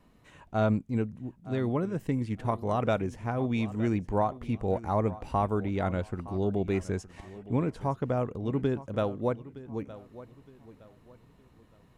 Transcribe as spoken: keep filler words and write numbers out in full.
Um, you know, there, one of the things you talk a lot about is how we've really brought people out of poverty on a sort of global basis. You want to talk about a little bit about what, what